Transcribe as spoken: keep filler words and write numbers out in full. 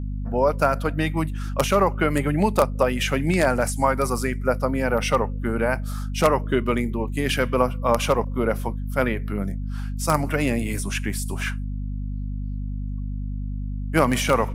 tehát hogy még úgy a sarokkő még úgy mutatta is, hogy milyen lesz majd az az épület, ami erre a sarokkőre, sarokkőből indul ki, és ebből a, a sarokkőre fog felépülni. Számunkra ilyen Jézus Krisztus. Ő a mi sarok